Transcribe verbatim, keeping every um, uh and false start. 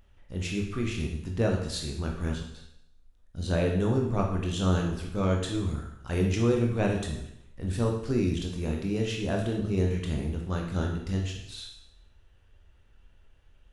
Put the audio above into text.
and she appreciated the delicacy of my present. As I had no improper design with regard to her, I enjoyed her gratitude and felt pleased at the idea she evidently entertained of my kind intentions.